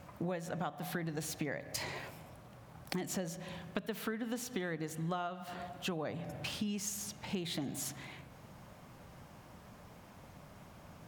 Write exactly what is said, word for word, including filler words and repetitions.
was about the fruit of the Spirit. And it says, but the fruit of the Spirit is love, joy, peace, patience,